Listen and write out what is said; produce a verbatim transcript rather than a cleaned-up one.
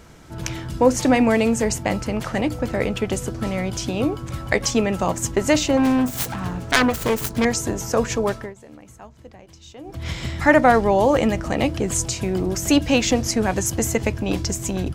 Most of my mornings are spent in clinic with our interdisciplinary team. Our team involves physicians, uh, pharmacists, nurses, social workers, and myself, the dietitian. Part of our role in the clinic is to see patients who have a specific need to see